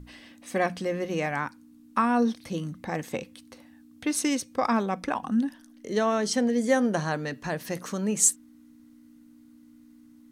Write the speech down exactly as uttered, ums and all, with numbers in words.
för att leverera allting perfekt. Precis på alla plan. Jag känner igen det här med perfektionist.